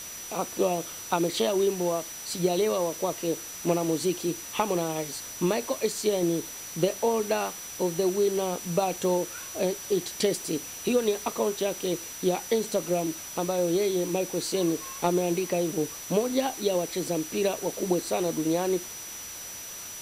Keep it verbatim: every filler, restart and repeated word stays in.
akiwa ameshare wimbo wa Sijalewa wa kwake mwanamuziki Harmonize. Michael Essien, the order of the winner battle uh, it tasty. Hiyo ni account yake ya Instagram ambayo yeye Michael Essien ameandika hivyo. Moja ya wacheza mpira wakubwa sana duniani